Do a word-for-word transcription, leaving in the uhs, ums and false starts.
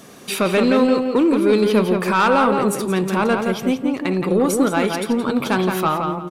Verwendung ungewöhnlicher vokaler und instrumentaler Techniken einen großen Reichtum an Klangfarben.